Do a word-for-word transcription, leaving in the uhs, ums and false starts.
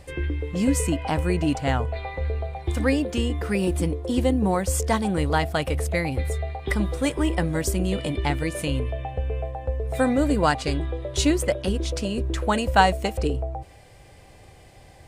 You see every detail. three D creates an even more stunningly lifelike experience, completely immersing you in every scene. For movie watching, choose the H T twenty-five fifty.